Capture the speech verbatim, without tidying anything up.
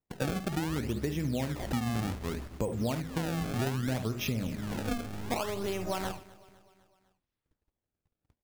Enough of being a Division One speed freak, but one thing will never change. Probably one of